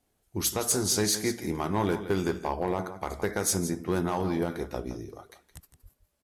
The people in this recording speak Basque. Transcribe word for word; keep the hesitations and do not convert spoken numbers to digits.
Gustatzen zaizkit Imanol Epelde Pagolak partekatzen dituen audioak eta bideoak.